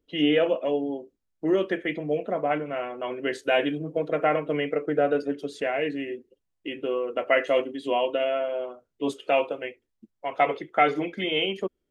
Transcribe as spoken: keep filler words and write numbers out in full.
que eu, eu, por eu ter feito um bom trabalho na, na universidade, eles me contrataram também para cuidar das redes sociais e, e do, da parte audiovisual da, do hospital também. Então, acaba que por causa de um cliente, eu